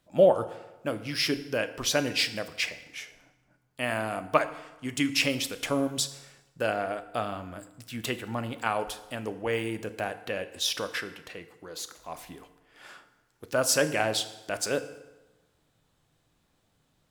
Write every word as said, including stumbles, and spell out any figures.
more. No, you should, that percentage should never change. Uh, but you do change the terms, the um, you take your money out, and the way that that debt is structured to take risk off you. With that said, guys, that's it.